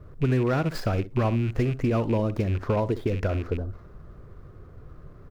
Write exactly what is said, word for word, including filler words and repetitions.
When they were out of sight, Robin thanked the outlaw again for all that he had done for them.